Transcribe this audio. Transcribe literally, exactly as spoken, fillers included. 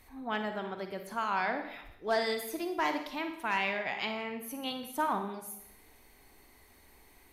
One of them with a guitar was sitting by the campfire and singing songs.